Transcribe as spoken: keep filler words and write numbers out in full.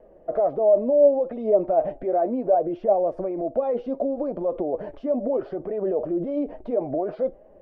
Каждого нового клиента пирамида обещала своему пайщику выплату. Чем больше привлек людей, тем больше...